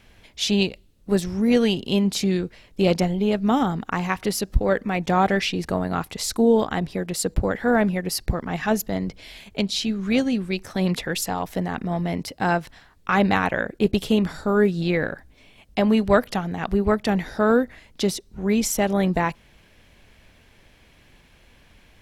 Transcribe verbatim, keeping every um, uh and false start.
She was really into the identity of mom. I have to support my daughter. She's going off to school. I'm here to support her. I'm here to support my husband. And she really reclaimed herself in that moment of, I matter. It became her year. And we worked on that. We worked on her just resettling back.